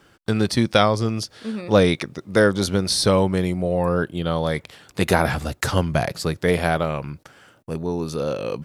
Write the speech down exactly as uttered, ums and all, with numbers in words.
in the two thousands. Mm-hmm. Like there have just been so many more, you know, like they gotta have like comebacks. Like they had um like what was uh